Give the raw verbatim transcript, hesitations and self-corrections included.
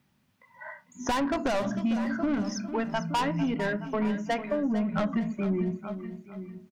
Sankovelsky cruised with a five-hitter for his second win of the series.